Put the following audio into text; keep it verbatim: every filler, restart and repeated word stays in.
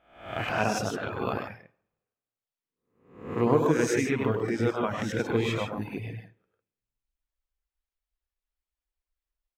अठारह साल का हुआ है। रोहन को वैसे की बर्थडे और पार्टी का कोई शौक नहीं है।